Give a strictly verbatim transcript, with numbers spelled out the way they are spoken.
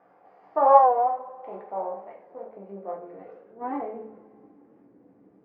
four. Okay, four. It's like so busybody. Like why?